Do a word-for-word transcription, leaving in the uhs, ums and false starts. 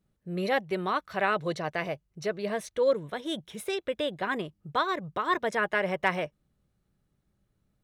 मेरा दिमाग खराब हो जाता है जब यह स्टोर वही घिसे पिटे गाने बार बार बजाता रहता है।